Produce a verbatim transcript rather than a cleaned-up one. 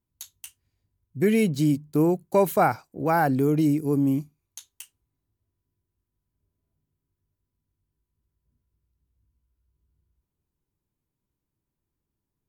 Bíríìjì tó kọ́fà wà lórí omi.